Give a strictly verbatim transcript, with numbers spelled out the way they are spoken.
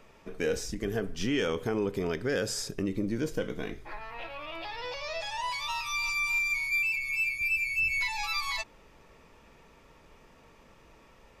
like this. You can have Geo kind of looking like this, and you can do this type of thing.